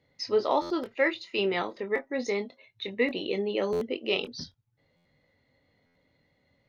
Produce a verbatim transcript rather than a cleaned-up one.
She was also the first female to represent Djibouti in the Olympic Games.